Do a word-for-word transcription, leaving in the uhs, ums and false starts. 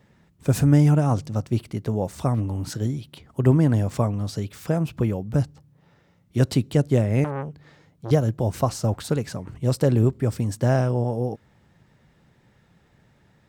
För för mig har det alltid varit viktigt att vara framgångsrik. Och då menar jag framgångsrik främst på jobbet. Jag tycker att jag är en jävligt bra farsa också liksom. Jag ställer upp, jag finns där och... och